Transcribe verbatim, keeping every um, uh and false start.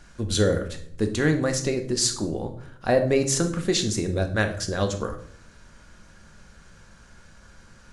observed that during my stay at this school, I had made some proficiency in mathematics and algebra.